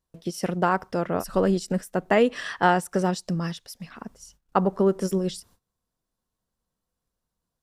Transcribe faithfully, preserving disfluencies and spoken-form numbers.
якийсь редактор психологічних статей сказав, що ти маєш посміхатися. Або коли ти злишся.